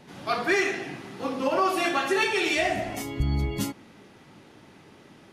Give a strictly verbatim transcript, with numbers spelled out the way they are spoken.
और फिर उन दोनों से बचने के लिए